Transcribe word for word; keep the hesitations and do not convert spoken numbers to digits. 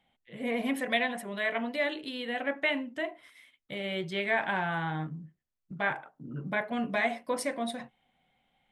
Es enfermera en la Segunda Guerra Mundial y de repente eh, llega a... Va, va, con, va a Escocia con su esposa